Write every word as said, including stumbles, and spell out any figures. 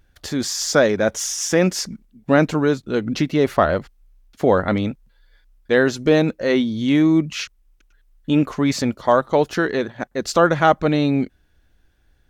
to say that since Gran Turismo, uh, G T A five, four, I mean, there's been a huge increase in car culture. It it started happening